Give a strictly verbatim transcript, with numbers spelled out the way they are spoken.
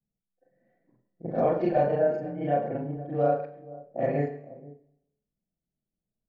Eta hortik ateratzen dira proiektuak erreziklatzeko.